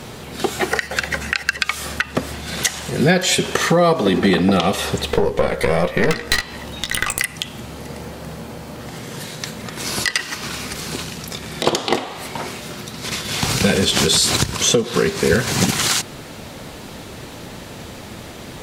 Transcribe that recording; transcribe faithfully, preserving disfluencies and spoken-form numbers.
And that should probably be enough. Let's pull it back out here. That is just soap right there.